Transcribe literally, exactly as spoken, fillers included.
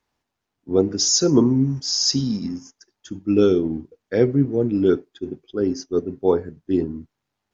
When the simum ceased to blow, every one looked to the place where the boy had been.